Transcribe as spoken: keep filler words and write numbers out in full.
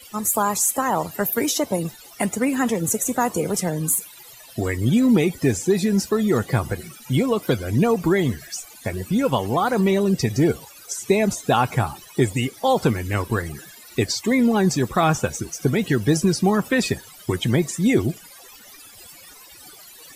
com slash style for free shipping and three hundred sixty-five day returns. When you make decisions for your company, you look for the no-brainers. And if you have a lot of mailing to do, Stamps dot com is the ultimate no-brainer. It streamlines your processes to make your business more efficient, which makes you